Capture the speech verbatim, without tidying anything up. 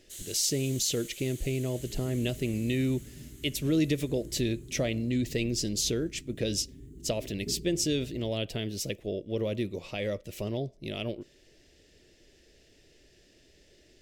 the same search campaign all the time, nothing new. It's really difficult to try new things in search because it's often expensive. You know, a lot of times it's like, well, what do I do? Go higher up the funnel? You know, I don't.